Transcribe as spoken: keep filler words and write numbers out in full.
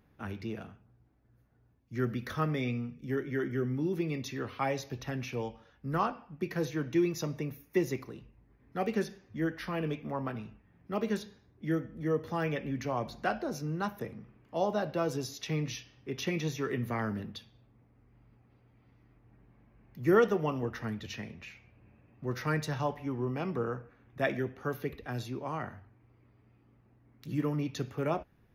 idea. You're becoming, you're, you're, you're moving into your highest potential, not because you're doing something physically, not because you're trying to make more money, not because you're, you're applying at new jobs. That does nothing. All that does is change, it changes your environment. You're the one we're trying to change. We're trying to help you remember that you're perfect as you are. You don't need to put up